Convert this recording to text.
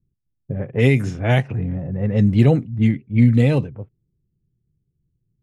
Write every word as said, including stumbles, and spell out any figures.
Yeah, exactly, man, and and you don't you you nailed it bef